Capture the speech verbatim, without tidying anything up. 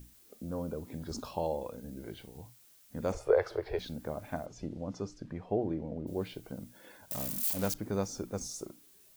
knowing that we can just call an individual. You know, that's the expectation that God has. He wants us to be holy when we worship Him, um, and that's because that's that's